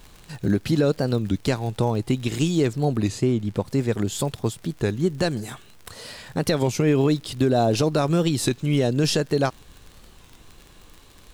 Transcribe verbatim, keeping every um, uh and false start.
Le pilote, un homme de quarante ans, a été grièvement blessé et héliporté vers le centre hospitalier d'Amiens. Intervention héroïque de la gendarmerie cette nuit à Neuchâtel.